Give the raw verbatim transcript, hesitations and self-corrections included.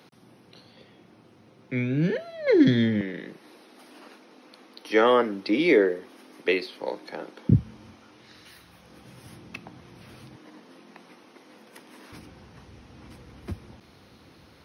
Mmm. John Deere baseball cap.